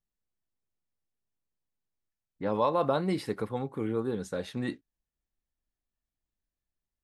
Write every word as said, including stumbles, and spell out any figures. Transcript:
Ya valla ben de işte kafamı kurcalıyor mesela. Şimdi